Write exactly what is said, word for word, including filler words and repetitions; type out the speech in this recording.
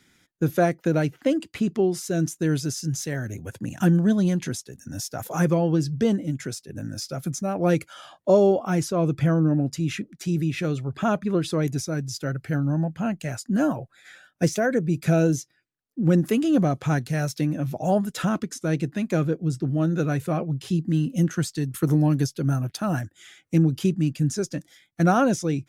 the fact that I think people sense there's a sincerity with me. I'm really interested in this stuff. I've always been interested in this stuff. It's not like, oh, I saw the paranormal T V shows were popular, so I decided to start a paranormal podcast. No, I started because when thinking about podcasting, of all the topics that I could think of, it was the one that I thought would keep me interested for the longest amount of time and would keep me consistent. And honestly,